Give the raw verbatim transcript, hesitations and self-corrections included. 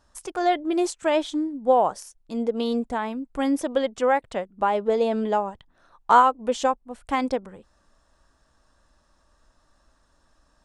Statistical administration was, in the meantime, principally directed by William Laud, Archbishop of Canterbury.